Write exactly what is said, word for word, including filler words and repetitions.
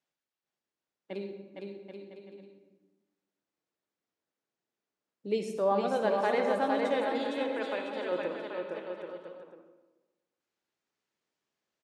Listo, vamos a sacar esa sándwich de aquí y preparemos el otro.